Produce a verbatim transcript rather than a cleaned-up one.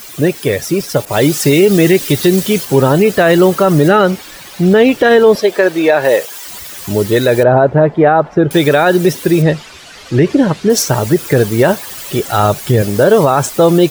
ने कैसी सफाई से मेरे किचन की पुरानी टाइलों का मिलान नई टाइलों से कर दिया है। मुझे लग रहा था कि आप सिर्फ एक राज मिस्त्री हैं, लेकिन आपने साबित कर दिया कि आपके अंदर वास्तव में